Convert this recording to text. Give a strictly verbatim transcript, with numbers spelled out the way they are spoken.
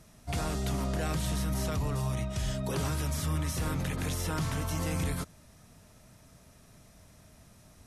Battono braccia senza colori, quella canzone sempre e per sempre di De Gregori.